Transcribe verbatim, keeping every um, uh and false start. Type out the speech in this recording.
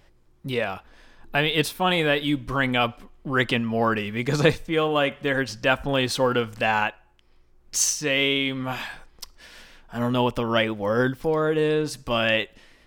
Yeah. I mean, it's funny that you bring up Rick and Morty because I feel like there's definitely sort of that same, I don't know what the right word for it is, but